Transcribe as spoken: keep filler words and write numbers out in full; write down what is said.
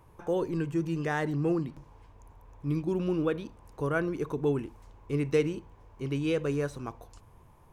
ko ina jogi ngaari mawndi ni nguru mun waɗi ko ranwi e ko ɓowli ene dari ene yeeɓa yeeso makko.